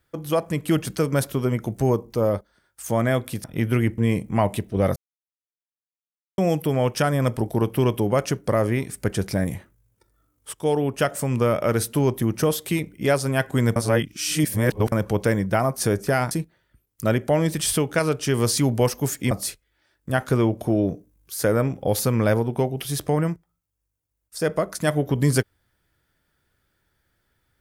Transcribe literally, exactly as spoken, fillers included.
златни килчета, вместо да ми купуват а, фланелки и други малки подаръци. Пълното мълчание на прокуратурата обаче прави впечатление. Скоро очаквам да арестуват и Учовски, и аз за някой не пазай шифне до неплатени данъци, цветя си. Нали помните, че се оказа, че Васил Божков има някъде около седем-осем лева, доколкото си спомням. Все пак с няколко дни за